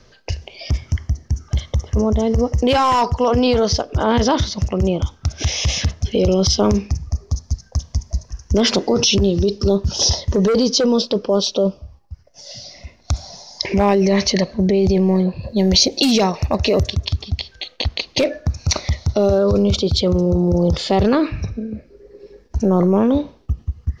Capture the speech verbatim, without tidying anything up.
Model dua. Ya, Cloniro. A, zašto sam klonirao? Failao sam. Nešto kući nije bitno. Pobedit ćemo sto posto. Valjda će da pobedimo. Ja mislim. I ja. Ok, ok, ok, ok, ok. Uništit ćemo mu Inferna. Normalno.